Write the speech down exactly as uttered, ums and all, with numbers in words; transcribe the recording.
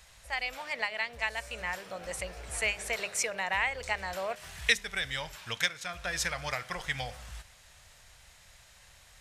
Estaremos en la gran gala final donde se, se seleccionará el ganador. Este premio lo que resalta es el amor al prójimo